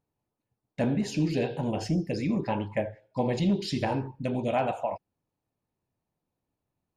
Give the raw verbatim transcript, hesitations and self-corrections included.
També s'usa en la síntesi orgànica com agent oxidant de moderada força.